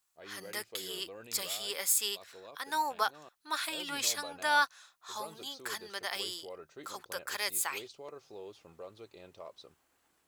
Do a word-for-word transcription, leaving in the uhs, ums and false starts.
Are you ready for your ꯍꯟꯗꯛꯀꯤ learning ꯆꯍꯤ ride? ꯑꯁꯤ Buckle up and ꯑꯅꯧꯕ hang on. As you ꯃꯍꯩ know by ꯂꯣꯏꯁꯪꯗ now, the Brunswick ꯍꯧꯅꯤ Sewer ꯈꯟꯕꯗ District ꯑꯩ wastewater treatment ꯈꯧꯇꯛ plant ꯈꯔ receives ꯆꯥꯏ. wastewater flows from Brunswick and Topsom.